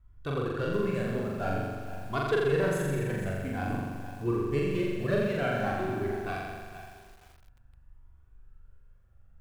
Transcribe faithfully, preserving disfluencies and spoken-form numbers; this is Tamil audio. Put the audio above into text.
தமது கல்லூரி அனுபவத்தாலும் மற்ற பேராசிரியர்கள் நட்பினாலும் ஒரு பெரிய உளவியலாளராக உருவெடுத்தார்.